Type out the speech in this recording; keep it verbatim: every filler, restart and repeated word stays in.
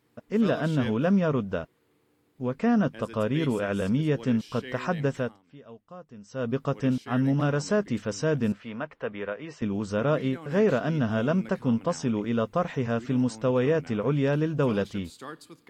إلا أنه لم يرد. وكانت تقارير إعلامية قد تحدثت في أوقات سابقة عن ممارسات فساد في مكتب رئيس الوزراء، غير أنها لم تكن تصل إلى طرحها في المستويات العليا للدولة.